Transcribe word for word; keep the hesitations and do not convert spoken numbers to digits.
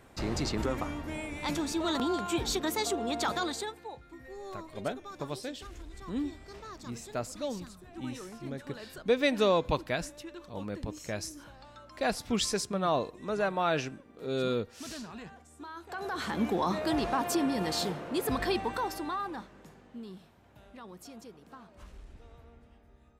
进行专访。安仲信为了迷你剧，事隔三十五年找到了生父。Tá bem? Para vocês? Hum? Isso está segundo. Bem-vindos ao podcast, ao meu podcast, que é suposto ser semanal, mas é mais. Uh... 妈刚到韩国，跟你爸见面的事，你怎么可以不告诉妈呢？你让我见见你爸爸。